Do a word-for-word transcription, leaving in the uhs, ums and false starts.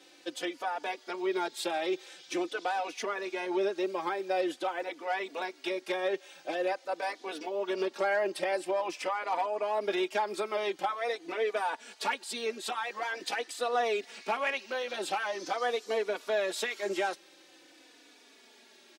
Too far back the win, I'd say. Junta Bale's trying to go with it. Then behind those, Dinah Gray, Black Gecko. And at the back was Morgan McLaren. Taswell's trying to hold on, but here comes a move. Poetic Mover takes the inside run, takes the lead. Poetic Mover's home. Poetic Mover first, second just